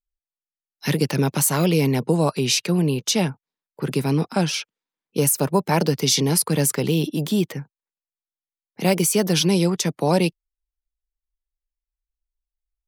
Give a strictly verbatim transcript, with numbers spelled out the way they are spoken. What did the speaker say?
Argi tame pasaulyje nebuvo aiškiau nei čia, kur gyvenu aš, jei svarbu perduoti žinias, kurias galėjai įgyti. Regis jie dažnai jaučia poreikį